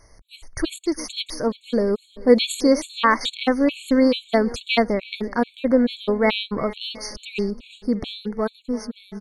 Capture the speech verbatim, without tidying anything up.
Twisted tips of blue, Odysseus slashed every three of them together, and under the middle realm of each tree he bound one of his men.